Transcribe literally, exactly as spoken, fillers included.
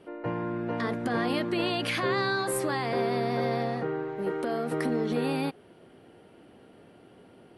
I'd buy a big house where we both can live.